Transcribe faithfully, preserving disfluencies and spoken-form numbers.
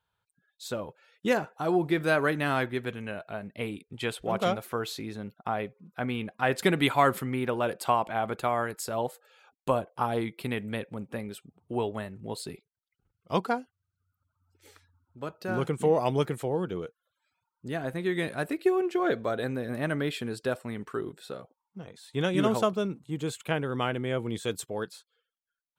So yeah, I will give that right now. I give it an an eight. Just watching okay. the first season, I I mean, I, it's going to be hard for me to let it top Avatar itself, but I can admit when things will win. We'll see. Okay. But uh, looking forward, I'm looking forward to it. Yeah, I think you're gonna. I think you'll enjoy it, bud. And the, and the animation is definitely improved. So nice. You know, you, you know something you just kind of reminded me of when you said sports.